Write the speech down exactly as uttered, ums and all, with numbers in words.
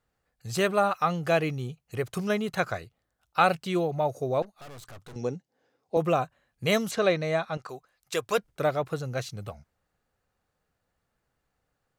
जेब्ला आं गारिनि रेबथुमनायनि थाखाय आर टि अ' मावख'आव आर'ज गाबदोंमोन, अब्ला नेम सोलायनाया आंखौ जोबोद रागा फोजोंगासिनो दं!